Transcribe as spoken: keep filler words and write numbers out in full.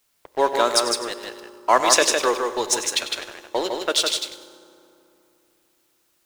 Before guns were permitted, armies had to throw bullets at each other. A bullet touched you.